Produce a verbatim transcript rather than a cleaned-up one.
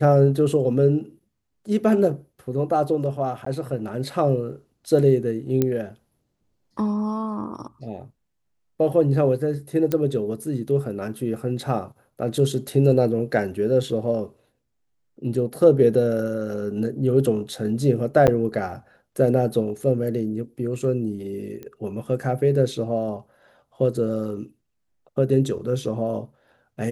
像就是说我们一般的普通大众的话，还是很难唱这类的音乐哦，啊。包括你像我在听了这么久，我自己都很难去哼唱，但就是听的那种感觉的时候，你就特别的能有一种沉浸和代入感，在那种氛围里。你就比如说你我们喝咖啡的时候，或者喝点酒的时候。